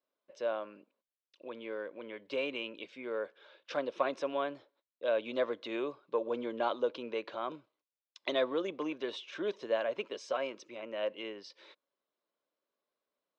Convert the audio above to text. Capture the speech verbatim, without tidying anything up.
Um, when you're when you're dating, if you're trying to find someone, uh, you never do. But when you're not looking, they come. And I really believe there's truth to that. I think the science behind that is